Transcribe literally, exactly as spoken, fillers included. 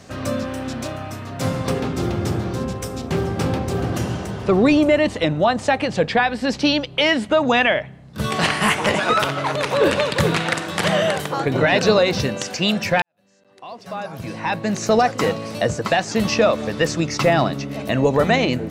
Three minutes and one second, so Travis's team is the winner. Congratulations, Team Travis. All five of you have been selected as the best in show for this week's challenge and will remain